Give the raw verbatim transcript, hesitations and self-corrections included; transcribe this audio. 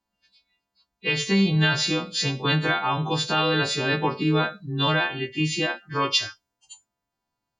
Este gimnasio se encuentra a un costado de la Ciudad Deportiva Nora Leticia Rocha.